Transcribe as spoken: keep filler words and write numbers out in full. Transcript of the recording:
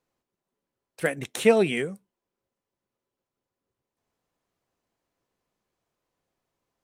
threatened to kill you.